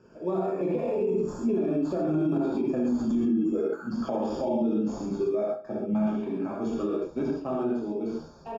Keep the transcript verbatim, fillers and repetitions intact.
Well, again, it's, you know, in certain magic it tends to do with correspondence and sort of that kind of magic and how this relates to this planet or this